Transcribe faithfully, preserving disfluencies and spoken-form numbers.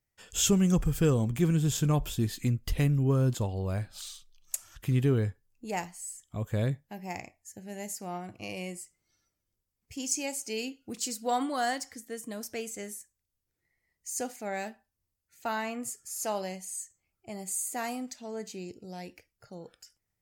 Summing up a film, giving us a synopsis in ten words or less. Can you do it? Yes. Okay. Okay, so for this one, it is P T S D, which is one word because there's no spaces. Sufferer finds solace in a Scientology-like cult.